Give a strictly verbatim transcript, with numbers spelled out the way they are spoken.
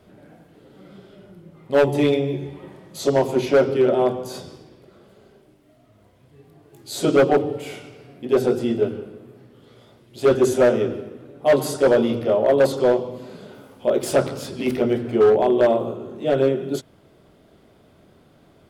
Någonting som man försöker att sudda bort i dessa tider. Speciellt i Sverige. Allt ska vara lika och alla ska ha exakt lika mycket och alla... Ja, det,